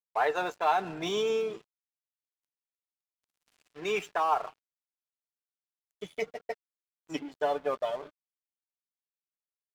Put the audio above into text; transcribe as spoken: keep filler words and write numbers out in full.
भाई साहब इसका नी नी स्टार नी स्टार क्या होता है?